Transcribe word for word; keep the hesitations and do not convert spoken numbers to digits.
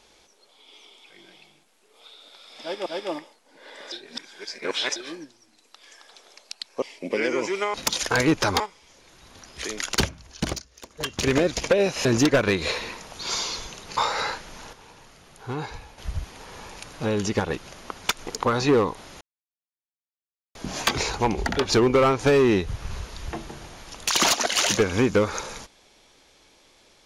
Aquí estamos. El primer pez del Jika Rig. ¿Ah? El Jika Rig. Pues ha sido, vamos, el segundo lance y, y pececito.